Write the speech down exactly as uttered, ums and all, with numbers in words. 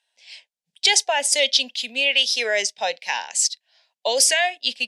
just by searching Community Heroes Podcast. Also, you can